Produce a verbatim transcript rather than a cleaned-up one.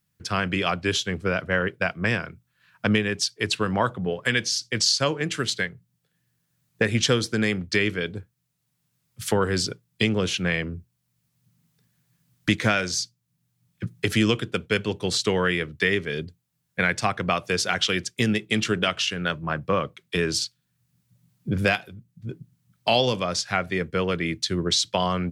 time be auditioning for that very that man. I mean, it's it's remarkable, and it's it's so interesting that he chose the name David for his English name, because if, if you look at the biblical story of David, and I talk about this, actually, it's in the introduction of my book, is that all of us have the ability to respond